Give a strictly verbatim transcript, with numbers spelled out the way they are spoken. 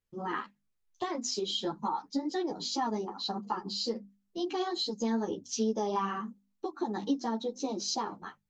啦。但其实哈，真正有效的养生方式，应该要时间累积的呀，不可能一招就见效嘛。